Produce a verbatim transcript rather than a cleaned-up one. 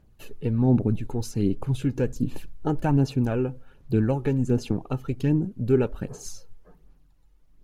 est membre du Conseil consultatif international de l'Organisation africaine de la presse.